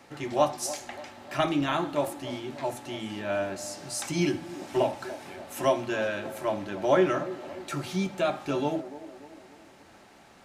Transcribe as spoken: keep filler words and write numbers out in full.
watts coming out of the of the uh, steel block from the from the boiler to heat up the low